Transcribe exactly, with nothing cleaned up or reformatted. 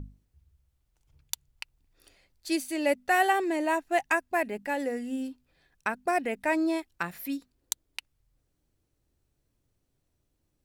Tsi si le ta la me la ƒe akpa ɖeka le ɣi, akpa ɖeka nye afi.